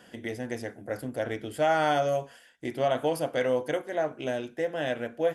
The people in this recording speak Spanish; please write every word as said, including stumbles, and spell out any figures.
y piensan que se compraste un carrito usado y toda la cosa, pero creo que la- la- el tema de repuesto